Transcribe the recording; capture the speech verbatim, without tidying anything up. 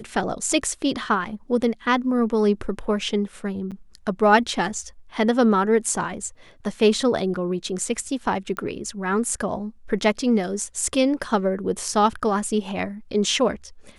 fellow, six feet high, with an admirably proportioned frame, a broad chest, head of a moderate size, the facial angle reaching sixty-five degrees, round skull, projecting nose, skin covered with soft glossy hair, in short,